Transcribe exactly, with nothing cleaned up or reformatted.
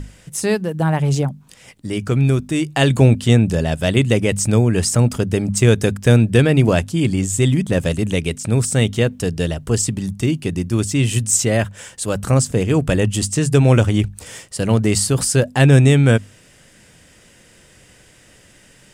dans la région. Les communautés algonquines de la vallée de la Gatineau, le Centre d'amitié autochtone de Maniwaki et les élus de la vallée de la Gatineau s'inquiètent de la possibilité que des dossiers judiciaires soient transférés au palais de justice de Mont-Laurier. Selon des sources anonymes,